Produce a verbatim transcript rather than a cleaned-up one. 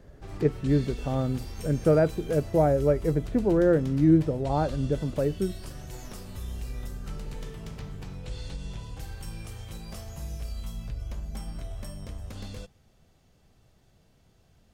it's used a ton, and so that's that's why, like, if it's super rare and used a lot in different places,